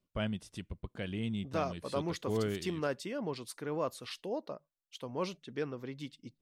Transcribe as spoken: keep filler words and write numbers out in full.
памяти типа поколений. Да, там, и потому что в, в темноте может скрываться что-то, что может тебе навредить. И